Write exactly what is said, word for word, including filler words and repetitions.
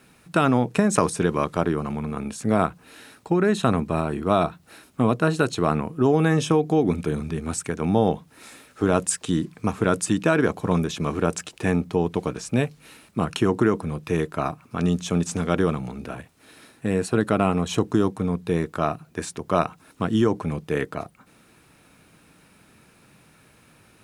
あの検査をすれば分かるようなものなんですが、高齢者の場合は、まあ、私たちはあの老年症候群と呼んでいますけども、ふらつき、まあ、ふらついてあるいは転んでしまうふらつき転倒とかですね、まあ、記憶力の低下、まあ、認知症につながるような問題、えー、それからあの食欲の低下ですとか、まあ、意欲の低下、